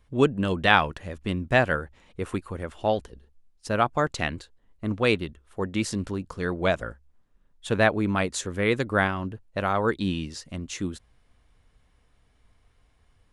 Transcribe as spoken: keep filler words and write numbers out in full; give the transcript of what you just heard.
Would no doubt have been better if we could have halted, set up our tent, and waited for decently clear weather, so that we might survey the ground at our ease and choose